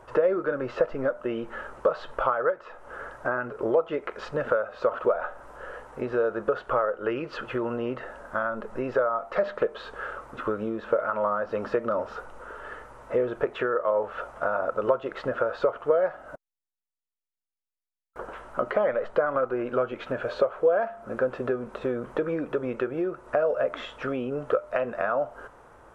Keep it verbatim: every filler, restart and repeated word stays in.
Today we're going to be setting up the Bus Pirate and Logic Sniffer software. These are the Bus Pirate leads which you will need, and these are test clips which we'll use for analysing signals. Here's a picture of uh, the Logic Sniffer software. Okay, let's download the Logic Sniffer software. We're going to do to w w w dot l extreme dot n l.